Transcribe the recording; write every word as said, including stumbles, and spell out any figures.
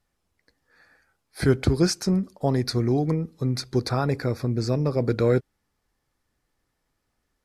Für Touristen, Ornithologen und Botaniker von besonderer Bedeutung